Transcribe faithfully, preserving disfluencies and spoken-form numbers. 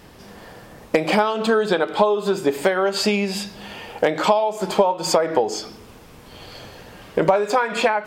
encounters and opposes the Pharisees, and calls the twelve disciples. And by the time chapter